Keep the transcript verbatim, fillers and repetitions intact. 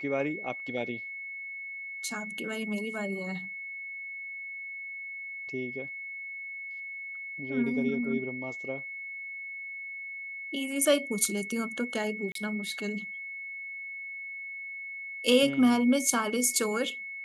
आपकी बारी, आपकी बारी। अच्छा, आपकी बारी, मेरी बारी है। ठीक है, रेडी करिए कोई हम्म ब्रह्मास्त्र। इजी सा ही पूछ लेती हूँ, अब तो क्या ही पूछना मुश्किल। एक हम्म। महल में चालीस चोर,